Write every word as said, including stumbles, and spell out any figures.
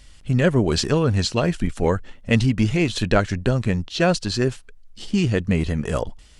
He never was ill in his life before, and he behaves to Doctor Duncan just as if he had made him ill.